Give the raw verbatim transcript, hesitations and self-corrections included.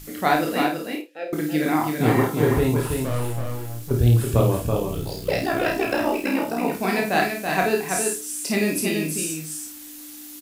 privately, privately, I would have given up. Given up. We're being we're being faux followers. Yeah, no, but I think the whole thing, the whole point of that, habits, habits, tendencies.